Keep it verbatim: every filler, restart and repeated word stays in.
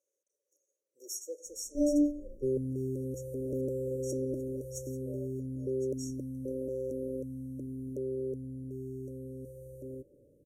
The structure seems to be